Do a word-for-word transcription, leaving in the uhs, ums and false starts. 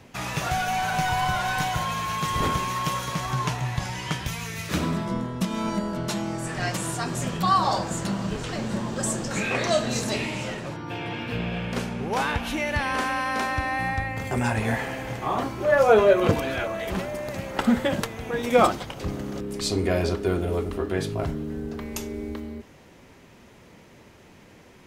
This guy's sucks and falls. Listen to some real music. Why can't I? I'm out of here. Huh? Wait, wait, wait, wait, wait, wait. Where are you going? Some guys up there, they're looking for a bass player.